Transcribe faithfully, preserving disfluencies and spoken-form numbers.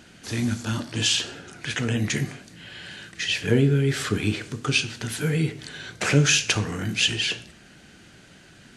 thing about this little engine, which is very, very free because of the very close tolerances.